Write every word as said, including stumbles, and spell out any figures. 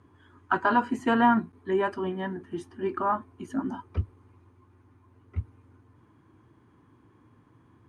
Atal ofizialean, lehiatu ginen eta historikoa izan da.